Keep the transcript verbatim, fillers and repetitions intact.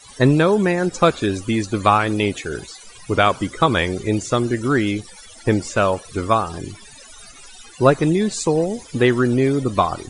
And no man touches these divine natures without becoming, in some degree, himself divine. Like a new soul, they renew the body.